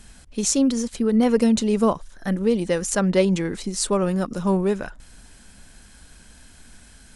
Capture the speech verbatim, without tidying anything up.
He seemed as if he were never going to leave off, and really there was some danger of his swallowing up the whole river.